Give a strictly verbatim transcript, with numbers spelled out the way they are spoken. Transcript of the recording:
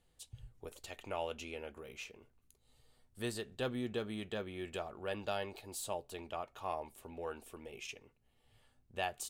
with technology integration. Visit w w w dot rendine consulting dot com for more information. That's